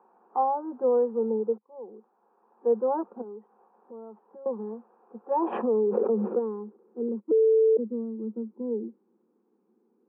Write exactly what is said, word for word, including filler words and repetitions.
All the doors were made of gold. The doorposts were of silver, the threshold of brass, and the foot of the door was of gold.